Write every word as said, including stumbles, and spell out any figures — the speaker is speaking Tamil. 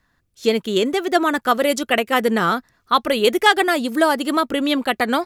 எனக்கு எந்த விதமான கவரேஜும் கிடைக்காதுன்னா அப்புறம் எதுக்காக நான் இவ்ளோ அதிகமா பிரீமியம் கட்டணும்?